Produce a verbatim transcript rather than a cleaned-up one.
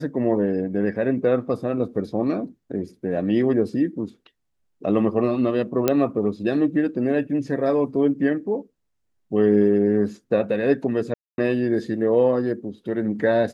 como de, de dejar entrar, pasar a las personas, este, amigos y así, pues a lo mejor no, no había problema, pero si ya me quiere tener aquí encerrado todo el tiempo, pues trataría de conversar con ella y decirle, oye, pues tú eres mi casa,